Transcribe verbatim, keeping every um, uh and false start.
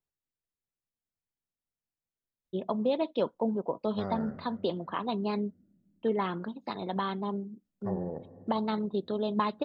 Thì ông biết đấy, kiểu công việc của tôi thì tăng thăng À, tiến cũng khá là nhanh. Tôi làm cái khách sạn này là ba năm. Ừ. ồ, ba năm thì tôi lên ba